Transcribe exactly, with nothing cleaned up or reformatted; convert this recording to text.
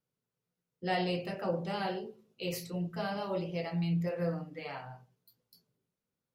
La aleta caudal es truncada o ligeramente redondeada.